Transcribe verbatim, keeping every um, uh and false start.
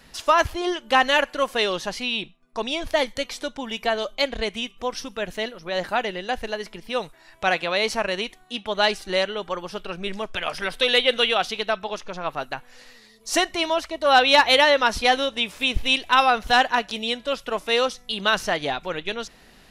Es fácil ganar trofeos, así comienza el texto publicado en Reddit por Supercell. Os voy a dejar el enlace en la descripción para que vayáis a Reddit y podáis leerlo por vosotros mismos, pero os lo estoy leyendo yo, así que tampoco es que os haga falta. Sentimos que todavía era demasiado difícil avanzar a quinientos trofeos y más allá. Bueno, yo no sé